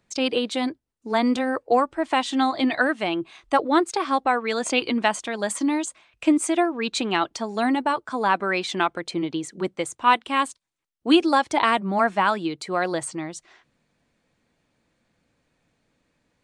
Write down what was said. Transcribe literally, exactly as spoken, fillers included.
estate agent, lender, or professional in Irving that wants to help our real estate investor listeners, consider reaching out to learn about collaboration opportunities with this podcast. We'd love to add more value to our listeners.